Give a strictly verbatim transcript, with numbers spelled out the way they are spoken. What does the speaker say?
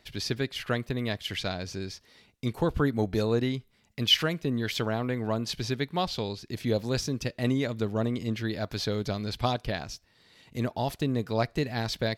specific strengthening exercises, incorporate mobility, and strengthen your surrounding run-specific muscles if you have listened to any of the running injury episodes on this podcast. An often neglected aspect